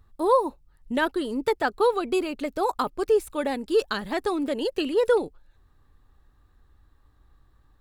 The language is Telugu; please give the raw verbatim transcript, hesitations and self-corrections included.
ఓ! నాకు ఇంత తక్కువ వడ్డీ రేట్లతో అప్పు తీసుకోడానికి అర్హత ఉందని తెలియదు.